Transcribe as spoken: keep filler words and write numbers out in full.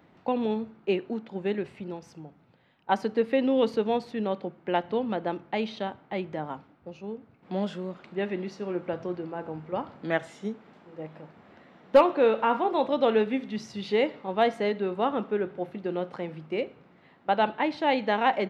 comment et où trouver le financement. À cet effet, nous recevons sur notre plateau Madame Aïcha Aïdara. Bonjour. Bonjour. Bienvenue sur le plateau de Mag Emploi. Merci. D'accord. Donc, euh, avant d'entrer dans le vif du sujet, on va essayer de voir un peu le profil de notre invitée. Madame Aïcha Aïdara est